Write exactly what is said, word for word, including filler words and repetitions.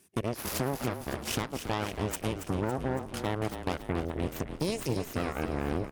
It is certain that Shopify is a global commerce platform that makes it easy to sell online.